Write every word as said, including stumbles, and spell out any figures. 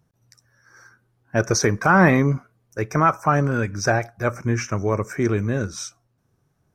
At the same time, they cannot find an exact definition of what a feeling is.